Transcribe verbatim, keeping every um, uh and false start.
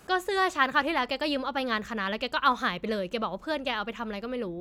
ก็เสื้อฉันคราวที่แล้วแกก็ยืมเอาไปงานคณะแล้วแกก็เอาหายไปเลยแกบอกว่าเพื่อนแกเอาไปทำอะไรก็ไม่รู้